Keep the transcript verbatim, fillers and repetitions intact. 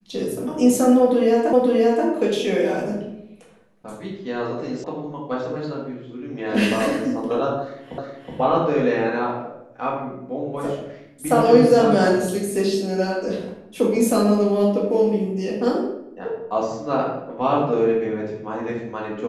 gideceği zaman insanın olduğu yerden olduğu yerden kaçıyor yani. Tabii ki ya, zaten insan bulmak başta başına bir zulüm yani bazı insanlara. Bana da öyle yani. Abi Sen, bomboş sen o birçok yüzden insan, mühendislik seçtin herhalde. Çok insanlarla muhatap olmayayım diye. Ha? ya aslında vardı öyle bir hedefim, hedefim hani